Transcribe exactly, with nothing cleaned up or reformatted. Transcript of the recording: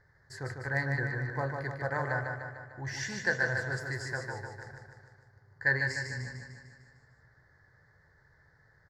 sorprenderlo in qualche parola uscita dalla sua stessa bocca. Carissimi,